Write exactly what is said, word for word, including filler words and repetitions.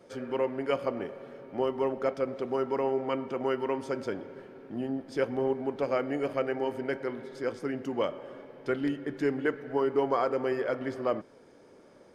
suñ borom mi nga xam ne mooy borom kattan te mooy borom man te mooy borom sañ-sañ ñu Cheikh Mouhamadou Mountakha mi nga xam ne moo fi nekkal Cheikh Serigne Touba te liy itteem lépp mooy doomu aadama yi ak l'islam